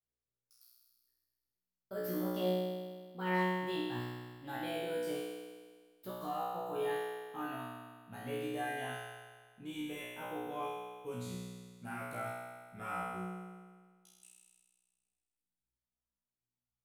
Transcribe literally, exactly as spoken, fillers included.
Otu nwoke mara dimkpa nọ n'elu oche, tụkọọ ụkwụ ya ọnụ ma legide anya n'ime akwụkwọ o ji n'aka na-agụ.